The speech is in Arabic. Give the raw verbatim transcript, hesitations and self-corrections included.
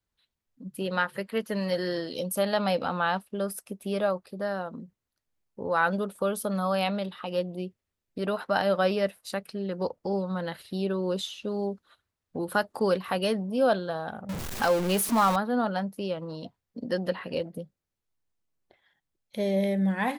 انتي مع فكرة ان الانسان لما يبقى معاه فلوس كتيرة وكده وعنده الفرصة ان هو يعمل الحاجات دي، يروح بقى يغير في شكل بقه ومناخيره ووشه وفكه والحاجات دي، ولا او جسمه عامة، ولا انتي يعني ضد الحاجات دي؟ آه، معاها